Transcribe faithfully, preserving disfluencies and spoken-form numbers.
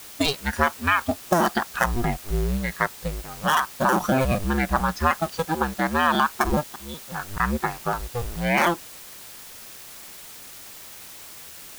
ตินะครับหน้าทุกตัวจะทำแบบนี้นะครับเป็นอย่างว่าเราเคยเห็นมันในธรรมชาติก็คิดว่ามันจะน่ารักตลกอย่างนั้นแต่ความจริงแล้ว